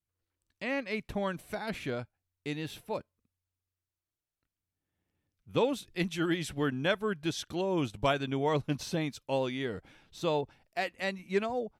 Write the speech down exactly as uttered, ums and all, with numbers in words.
and a torn fascia in his foot. Those injuries were never disclosed by the New Orleans Saints all year. So, and, and you know,